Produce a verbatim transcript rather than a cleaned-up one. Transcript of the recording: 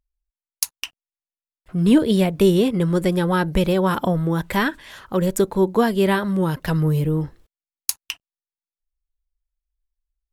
New Year Day nĩ mũthenya wa mbere wa o mwaka ũrĩa tũkũngũagĩra mwaka mwerũ.